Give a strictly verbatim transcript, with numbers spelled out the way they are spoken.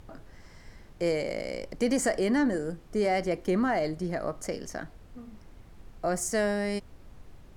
Øh, det, det så ender med, det er, at jeg gemmer alle de her optagelser. Mm. Og så